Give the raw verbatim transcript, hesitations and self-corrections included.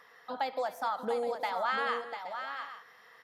ลองไปตรวจสอบดูแต่ว่าแต่ว่า